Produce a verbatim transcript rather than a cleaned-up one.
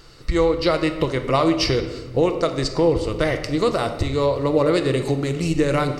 Ho già detto che Vlahović, oltre al discorso tecnico-tattico, lo vuole vedere come leader anche